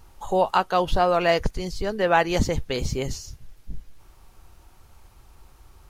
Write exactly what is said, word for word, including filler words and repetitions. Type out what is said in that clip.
ha causado la extinción de varias especies.